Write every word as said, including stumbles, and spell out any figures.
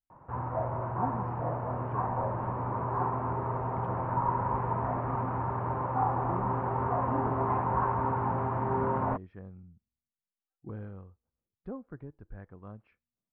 Well, don't forget to pack a lunch.